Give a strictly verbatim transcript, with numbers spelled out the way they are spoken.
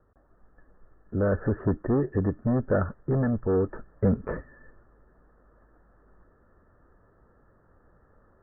La société est détenue par Inimport Incorporated